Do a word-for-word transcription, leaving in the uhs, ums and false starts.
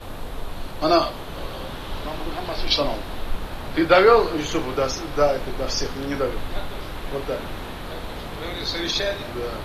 Ana ben hammasi ishdan oldim. Ты довел Юсупу до, до, до всех, не довел? Вот так. Сегодня совещание? Да.